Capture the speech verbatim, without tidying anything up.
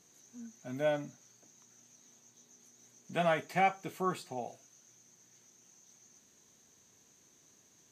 and then then I tap the first hole.